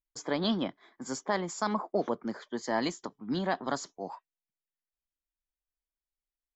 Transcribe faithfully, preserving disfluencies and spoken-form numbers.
устранения застали самых опытных специалистов мира врасплох.